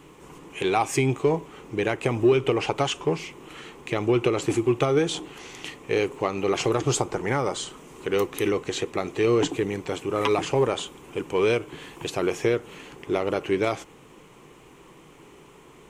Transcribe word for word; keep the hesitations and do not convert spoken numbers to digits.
el A cinco verá que han vuelto los atascos, que han vuelto las dificultades eh, cuando las obras no están terminadas. Creo que lo que se planteó es que mientras duraran las obras, el poder establecer la gratuidad